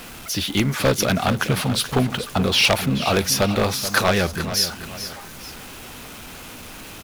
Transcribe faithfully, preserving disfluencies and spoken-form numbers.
sich ebenfalls ein Anknüpfungspunkt an das Schaffen Alexander Skrjabins.